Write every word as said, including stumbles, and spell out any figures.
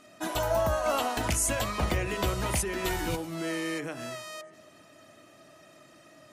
Sema gelino no sililo me.